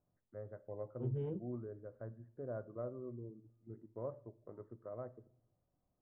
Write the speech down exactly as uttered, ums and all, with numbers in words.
né? Já coloca no Uhum. cooler, já sai desesperado. Lá no, no, no- em Boston, quando eu fui pra lá, que eu